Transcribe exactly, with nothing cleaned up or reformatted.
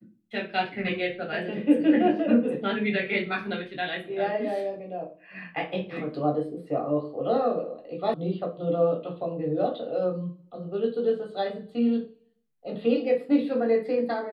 Ich habe grad kein Geld für Reisetipps. Ich muss grade wieder Geld machen, damit ich wieder reisen kann. Ja, ja, ja, genau. Äh, Ecuador, das ist ja auch, oder? Ich weiß nicht, ich habe nur da davon gehört. Ähm, also würdest du das als Reiseziel empfehlen? Jetzt nicht, wenn man jetzt zehn Tage